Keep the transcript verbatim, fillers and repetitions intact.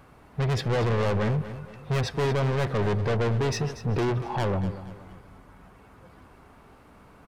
With his brother Robin, he has put it on record with double bassist Dave Holland.